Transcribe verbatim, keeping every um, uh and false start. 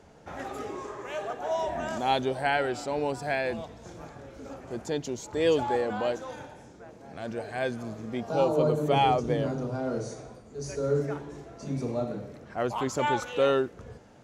Nigel Harris almost had potential steals there, but Nigel has to be called for the foul there. Nigel Harris, his third, team's eleven. Harris picks up his third